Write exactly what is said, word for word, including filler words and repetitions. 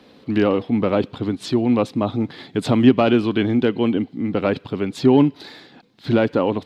wir auch im Bereich Prävention was machen. Jetzt haben wir beide so den Hintergrund im, im Bereich Prävention. Vielleicht da auch noch